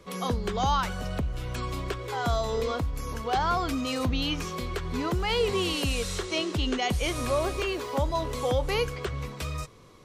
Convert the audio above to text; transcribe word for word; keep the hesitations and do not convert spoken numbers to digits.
A lot. Well, well, newbies, you may be thinking that is Rosie homophobic?